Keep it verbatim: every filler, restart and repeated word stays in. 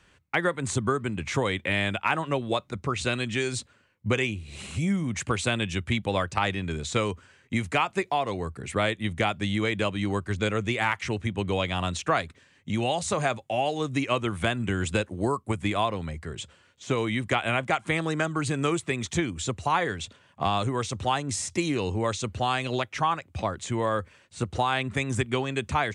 I grew up in suburban Detroit, and I don't know what the percentage is, but a huge percentage of people are tied into this. So you've got the auto workers, right? You've got the U A W workers that are the actual people going on on strike. You also have all of the other vendors that work with the automakers. So you've got, and I've got family members in those things too, suppliers uh, who are supplying steel, who are supplying electronic parts, who are supplying things that go into tires.